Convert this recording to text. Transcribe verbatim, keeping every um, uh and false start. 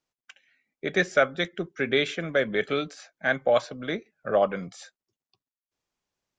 It is subject to predation by beetles and possibly rodents.